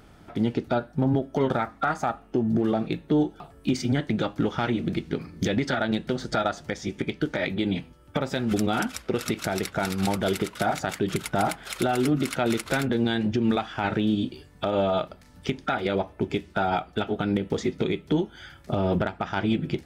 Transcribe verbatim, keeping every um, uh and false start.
Artinya kita memukul rata satu bulan itu isinya tiga puluh hari begitu. Jadi cara ngitung secara spesifik itu kayak gini. Persen bunga, terus dikalikan modal kita satu juta, lalu dikalikan dengan jumlah hari uh, kita ya, waktu kita lakukan deposito itu uh, berapa hari begitu.